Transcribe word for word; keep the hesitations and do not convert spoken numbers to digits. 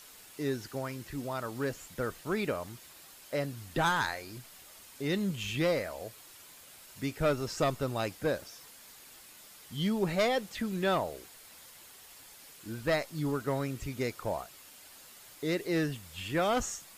is going to want to risk their freedom and die in jail because of something like this. You had to know that you were going to get caught. It is just